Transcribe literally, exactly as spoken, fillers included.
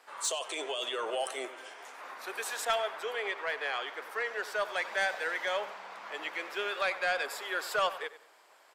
talking while you're walking. So this is how I'm doing it right now. You can frame yourself like that, there we go. And you can do it like that and see yourself.